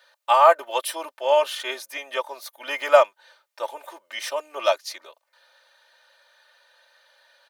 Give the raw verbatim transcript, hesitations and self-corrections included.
আট বছর পর শেষ দিন যখন স্কুলে গেলাম তখন খুব বিষণ্ণ লাগছিল।